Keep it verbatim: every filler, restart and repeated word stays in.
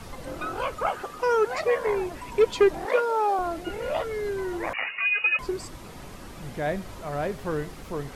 Oh, Timmy, it's your dog. Okay, all right, for for